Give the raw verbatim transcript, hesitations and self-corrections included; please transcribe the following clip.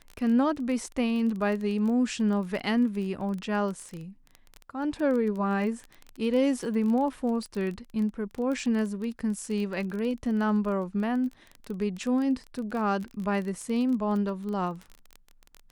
cannot be stained by the emotion of envy or jealousy. Contrariwise, it is the more fostered in proportion as we conceive a greater number of men to be joined to God by the same bond of love.